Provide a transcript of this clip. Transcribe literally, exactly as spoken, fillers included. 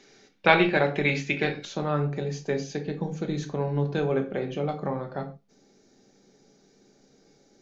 Tali caratteristiche sono anche le stesse che conferiscono un notevole pregio alla cronaca.